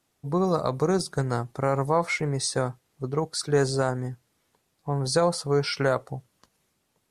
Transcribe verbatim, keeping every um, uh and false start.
было обрызгано прорвавшимися вдруг слезами. Он взял свою шляпу.